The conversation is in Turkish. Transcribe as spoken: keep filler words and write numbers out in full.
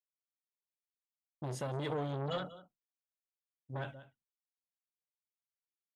Mesela bir oyunda ben